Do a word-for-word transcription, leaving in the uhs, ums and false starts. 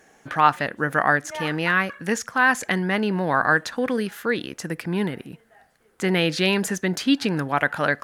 Nonprofit River Arts Cami, this class and many more are totally free to the community. Danae James has been teaching the watercolor